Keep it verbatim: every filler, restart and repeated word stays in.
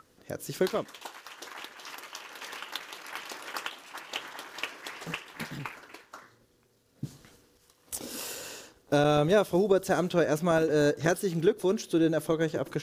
Herzlich willkommen. Ähm, ja, Frau Hubert, Herr Amthor, erstmal äh, herzlichen Glückwunsch zu den erfolgreich abgeschlossenen